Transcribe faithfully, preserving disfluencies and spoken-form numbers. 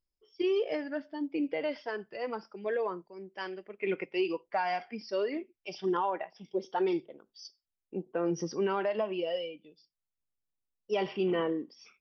Sí, es bastante interesante, además, cómo lo van contando, porque lo que te digo, cada episodio es una hora, supuestamente, ¿no? Pues, entonces, una hora de la vida de ellos. Y al final,